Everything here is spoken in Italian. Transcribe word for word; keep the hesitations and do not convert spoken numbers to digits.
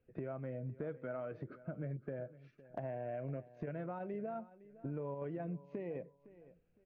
effettivamente, però sicuramente è un'opzione valida. Lo Yangtze